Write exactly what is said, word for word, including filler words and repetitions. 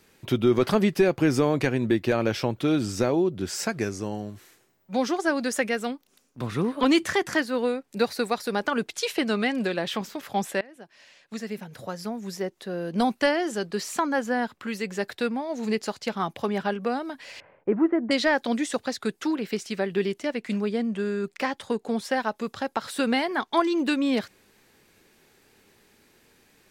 De votre invitée à présent, Karine Bécard, la chanteuse Zao de Sagazan. Bonjour Zao de Sagazan. Bonjour. On est très très heureux de recevoir ce matin le petit phénomène de la chanson française. Vous avez vingt-trois ans, vous êtes nantaise, de Saint-Nazaire plus exactement. Vous venez de sortir un premier album. Et vous êtes déjà attendue sur presque tous les festivals de l'été avec une moyenne de quatre concerts à peu près par semaine, en ligne de mire.